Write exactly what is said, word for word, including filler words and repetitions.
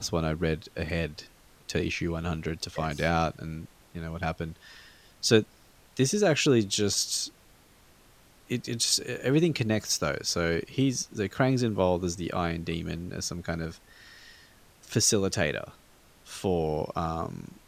last one I read ahead to issue one hundred to find yes. out, and you know what happened. So this is actually just it. It just everything connects though. So he's the Krang's involved as the Iron Demon, as some kind of facilitator for um